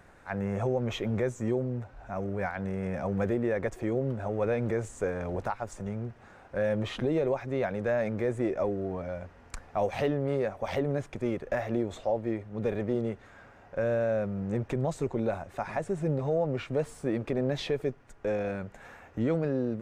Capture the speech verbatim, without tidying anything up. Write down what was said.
يعني هو مش انجاز يوم او يعني او ميداليه جت في يوم، هو ده انجاز وتعب سنين مش ليا لوحدي، يعني ده انجازي او او حلمي وحلم ناس كتير، اهلي واصحابي مدربيني يمكن مصر كلها. فحاسس ان هو مش بس يمكن الناس شافت يوم